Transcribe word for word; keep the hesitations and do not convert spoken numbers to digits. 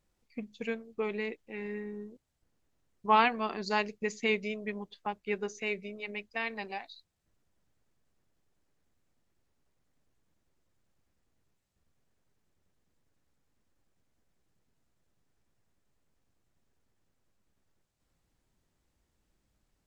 kültürün böyle e, var mı? Özellikle sevdiğin bir mutfak ya da sevdiğin yemekler neler?